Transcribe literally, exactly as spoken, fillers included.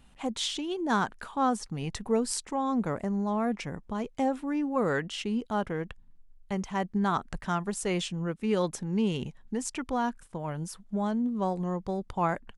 Had she not caused me to grow stronger and larger by every word she uttered? And had not the conversation revealed to me Mister Blackthorn's one vulnerable part?